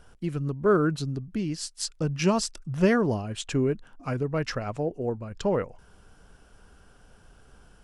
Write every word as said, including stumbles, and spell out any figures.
Even the birds and the beasts adjust their lives to it, either by travel or by toil.